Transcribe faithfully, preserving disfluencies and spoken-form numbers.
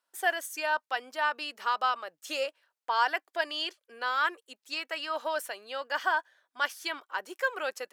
अमृतसरस्य पञ्जाबीधाबा मध्ये पालक् पनीर्, नान् इत्येतयोः संयोगः मह्यम् अधिकं रोचते।